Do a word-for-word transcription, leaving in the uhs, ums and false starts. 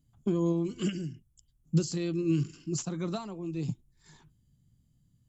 د سرګردان غوندي